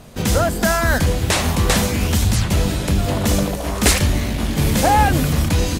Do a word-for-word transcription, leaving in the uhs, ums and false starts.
Thruster! Ten!